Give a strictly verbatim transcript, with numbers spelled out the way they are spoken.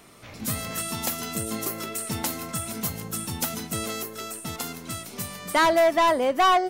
Dale, dale, dale,